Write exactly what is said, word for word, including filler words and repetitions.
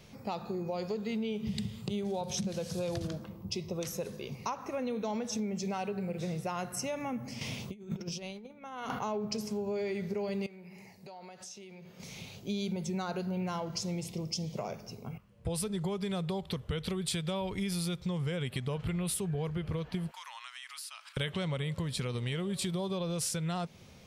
tako i u Vojvodini i uopšte, dakle, u čitavoj Srbiji. Aktivan je u domaćim međunarodnim organizacijama i udruženjima, a učestvovao je i brojnim domaćim i međunarodnim naučnim i stručnim projektima. Poslednjih godina doktor Petrović je dao izuzetno veliki doprinos u borbi protiv koronavirusa, rekla je Marinković Radomirović i dodala da se na